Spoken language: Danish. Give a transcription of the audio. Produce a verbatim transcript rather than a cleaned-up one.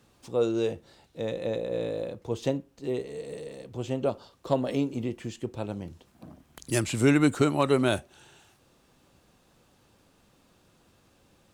øh, procent, øh, procenter kommer ind i det tyske parlament? Jamen selvfølgelig bekymrer det mig.